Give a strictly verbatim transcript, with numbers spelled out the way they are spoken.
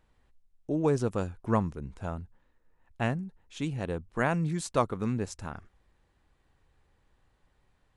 always of a grumbling tone, and she had a brand new stock of them this time.